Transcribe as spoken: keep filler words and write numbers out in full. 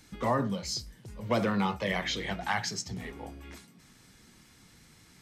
regardless of whether or not they actually have access to Naval.